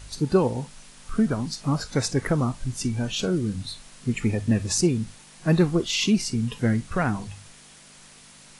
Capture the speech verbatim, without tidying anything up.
At the door, Prudence asked us to come up and see her showrooms, which we had never seen, and of which she seemed very proud.